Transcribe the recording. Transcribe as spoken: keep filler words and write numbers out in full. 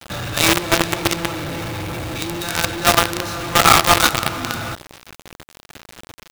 أيها المؤمنون إن أبلغ المسلم أعظمه